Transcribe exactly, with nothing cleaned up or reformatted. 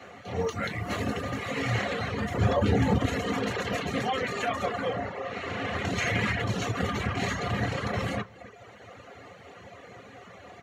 already.